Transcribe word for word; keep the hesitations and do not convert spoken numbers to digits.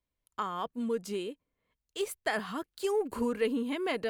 آپ مجھے اس طرح کیوں گھور رہی ہیں میڈم؟